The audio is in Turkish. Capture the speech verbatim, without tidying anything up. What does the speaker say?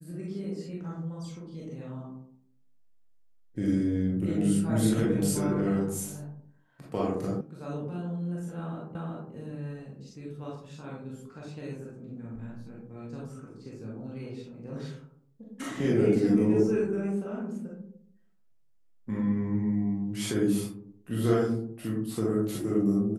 Dizideki şey performans çok iyiydi ya. Ee, böyle Emily müz müzikal Carter filmi hepsi, vardı ya bir evet, de. barda. Çok güzel. O- Ben onun mesela e, işte YouTube'a atmışlar videosunu. Kaç kere izledim bilmiyorum yani sürekli böyle canım sıkıldıkça izliyorum. Onun reaction videoları. Çok Reaction eğlenceli o. videosu izlemeyi sever misin? Hmm, şey, güzel Türk sanatçılarından